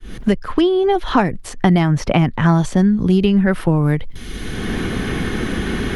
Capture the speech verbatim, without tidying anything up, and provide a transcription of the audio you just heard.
"The Queen of Hearts," announced Aunt Allison, leading her forward.